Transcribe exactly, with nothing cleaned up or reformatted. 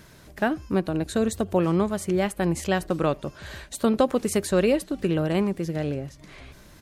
με τον εξόριστο Πολωνό βασιλιά Στανισλάς τον Πρώτο, στον τόπο της εξορίας του, τη Λορένη της Γαλλίας.